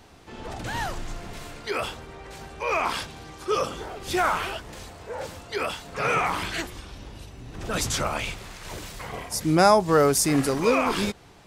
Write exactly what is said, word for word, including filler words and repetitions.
Nice try. This Malboro seems a little